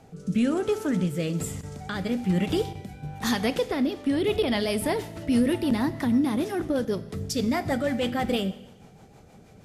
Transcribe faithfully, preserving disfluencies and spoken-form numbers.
Beautiful designs, ಆದ್ರೆ purity? ಅದಕ್ಕೆ ತಾನೇ ಪ್ಯೂರಿಟಿ ಅನಲೈಸರ್. ಪ್ಯೂರಿಟಿನ ಕಣ್ಣಾರೆ ನೋಡ್ಬೋದು. ಚಿನ್ನ ತಗೊಳ್ಬೇಕಾದ್ರೆ